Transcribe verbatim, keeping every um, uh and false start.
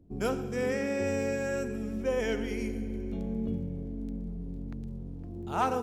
Nothing very out of